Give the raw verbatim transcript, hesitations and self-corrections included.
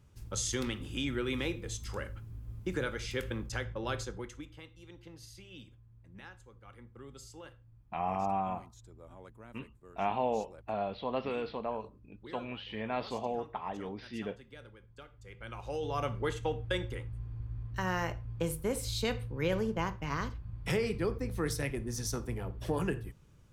Assuming he really made this trip. He could have a ship and tech the likes of which we can't even conceive, and that's what got him through the slip. 啊，嗯，然后呃，说到这，说到中学那时候打游戏的。Uh, is this ship really that bad? Hey, don't think for a second this is something I want to do.